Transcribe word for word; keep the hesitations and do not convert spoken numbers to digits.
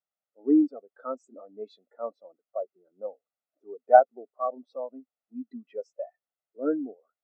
Marines are the constant our nation counts on to fight the unknown. Through adaptable problem solving, we do just that. Learn more